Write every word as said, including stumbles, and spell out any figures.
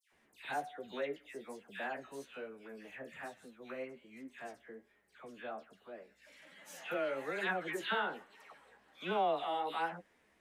Pastor Blake is on sabbatical, so when the head pastor's away, the youth pastor comes out to play. So we're going to have a good time. No, um, I...